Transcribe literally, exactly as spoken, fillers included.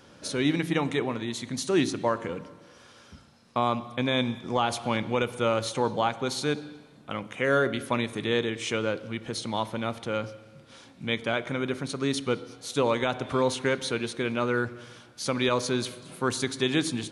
So even if you don't get one of these, you can still use the barcode. Um, and then the last point, what if the store blacklists it? I don't care. It'd be funny if they did. It'd show that we pissed them off enough to make that kind of a difference at least. But still, I got the Perl script, so just get another, somebody else's first six digits and just